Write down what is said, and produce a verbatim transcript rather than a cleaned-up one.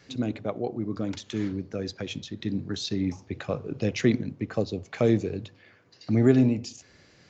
to make about what we were going to do with those patients who didn't receive because their treatment because of COVID, and we really need to